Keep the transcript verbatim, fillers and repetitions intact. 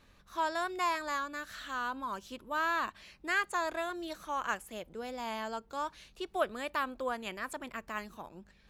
คอเริ่มแดงแล้วนะคะหมอคิดว่าน่าจะเริ่มมีคออักเสบด้วยแล้วแล้วก็ที่ปวดเมื่อยตามตัวเนี่ยน่าจะเป็นอาการของ